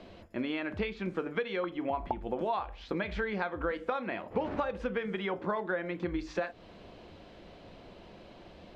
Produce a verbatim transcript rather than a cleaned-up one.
In the annotation for the video, you want people to watch, so make sure you have a great thumbnail. Both types of in-video programming can be set